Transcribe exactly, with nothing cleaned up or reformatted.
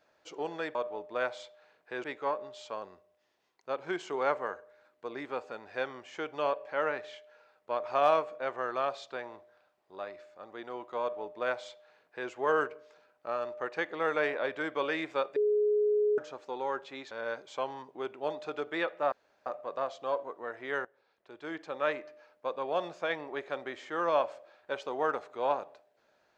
only God will bless his begotten Son, that whosoever believeth in him should not perish, but have everlasting life. And we know God will bless his word. And particularly, I do believe that the words of the Lord Jesus, uh, some would want to debate that, but that's not what we're here to do tonight. But the one thing we can be sure of is the word of God.